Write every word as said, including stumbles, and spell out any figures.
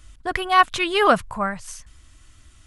Looking after you, of course.